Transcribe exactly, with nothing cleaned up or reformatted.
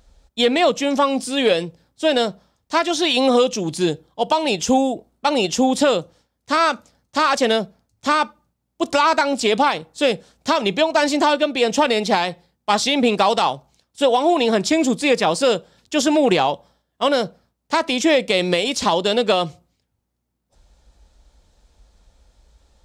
也没有军方资源，所以呢，他就是迎合主子，哦，帮你出帮你出策，他他而且呢，他不拉帮结派，所以他你不用担心他会跟别人串联起来把习近平搞倒。所以王沪宁很清楚自己的角色就是幕僚，然后呢，他的确给每一朝的那个。